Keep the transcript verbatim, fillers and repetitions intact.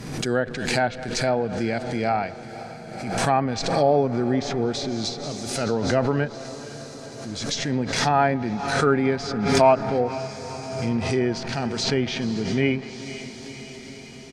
Director Kash Patel of the F B I. He promised all of the resources of the federal government. He was extremely kind and courteous and thoughtful in his conversation with me.